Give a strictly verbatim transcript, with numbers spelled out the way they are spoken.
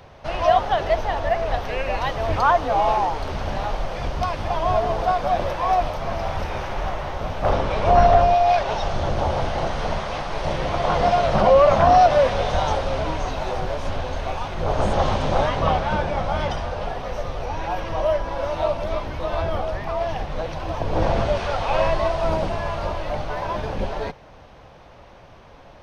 아니야.